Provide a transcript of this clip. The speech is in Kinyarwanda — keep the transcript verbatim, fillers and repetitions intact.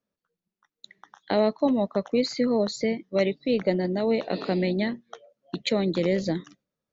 abakomoka ku isi hose bari kwigana nawe akamenya icyongereza